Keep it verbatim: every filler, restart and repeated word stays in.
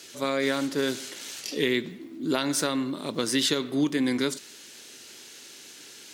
Variante äh, langsam, aber sicher gut in den Griff.